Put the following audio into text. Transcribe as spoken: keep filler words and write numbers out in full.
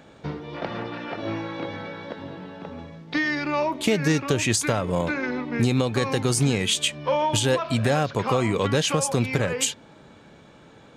Kiedy to się stało? Nie mogę tego znieść, że idea pokoju odeszła stąd precz.